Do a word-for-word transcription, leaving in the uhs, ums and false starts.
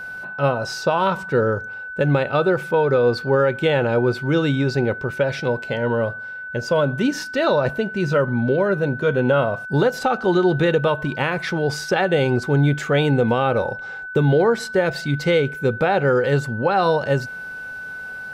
uh, softer than my other photos where, again, I was really using a professional camera and so on. These still, I think these are more than good enough. Let's talk a little bit about the actual settings when you train the model. The more steps you take, the better, as well as